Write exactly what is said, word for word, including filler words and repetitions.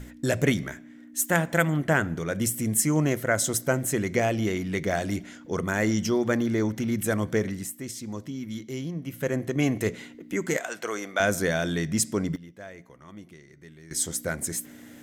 La prima: sta tramontando la distinzione fra sostanze legali e illegali. Ormai i giovani le utilizzano per gli stessi motivi e indifferentemente, più che altro in base alle disponibilità economiche delle sostanze stesse.